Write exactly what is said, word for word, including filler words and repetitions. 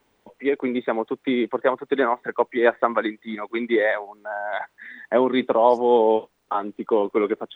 coppie, quindi siamo tutti, portiamo tutte le nostre coppie a San Valentino, quindi è un, è un ritrovo romantico quello che facciamo